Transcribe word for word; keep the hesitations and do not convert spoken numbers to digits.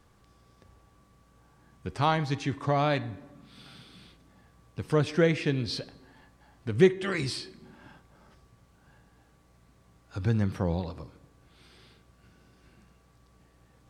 The times that you've cried, the frustrations, the victories, I've been there for all of them.